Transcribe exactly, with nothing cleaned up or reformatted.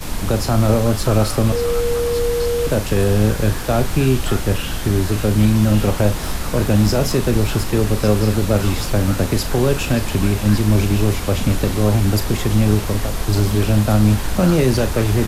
Bogacana coraz to czy ptaki, czy też zupełnie inną trochę organizację tego wszystkiego, bo te ogrody bardziej stają takie społeczne, czyli będzie możliwość właśnie tego bezpośredniego kontaktu ze zwierzętami. To nie jest jakaś